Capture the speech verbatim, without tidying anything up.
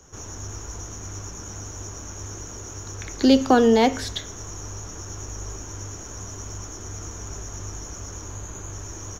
Click on next.